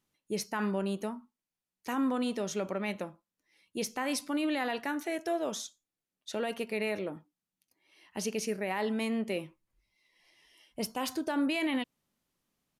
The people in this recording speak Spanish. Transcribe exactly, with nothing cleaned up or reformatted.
Y es tan bonito, tan bonito, os lo prometo. Y está disponible al alcance de todos. Solo hay que quererlo. Así que si realmente estás tú también en el